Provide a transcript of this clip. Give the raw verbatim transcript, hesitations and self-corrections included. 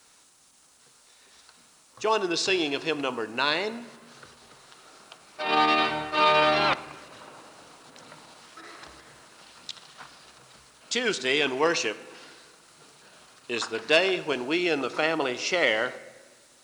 Join in the singing of hymn number nine. Tuesday in worship is the day when we in the family share